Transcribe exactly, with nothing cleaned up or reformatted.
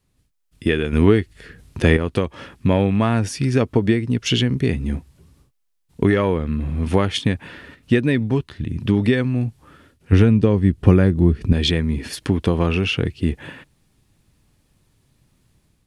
Jeden łyk tej oto małomazji zapobiegnie przeziębieniu. Ująłem właśnie jednej butli długiemu rzędowi poległych na ziemi współtowarzyszek i